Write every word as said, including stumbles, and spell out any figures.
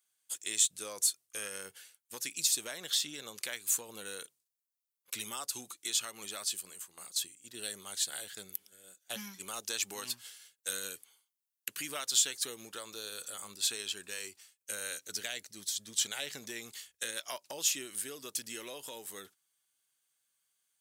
is dat uh, wat ik iets te weinig zie, en dan kijk ik vooral naar de klimaathoek, is harmonisatie van informatie. Iedereen maakt zijn eigen, uh, eigen mm. klimaatdashboard. Mm. Uh, de private sector moet aan de, uh, aan de C S R D. Uh, het Rijk doet, doet zijn eigen ding. Uh, als je wil dat de dialoog over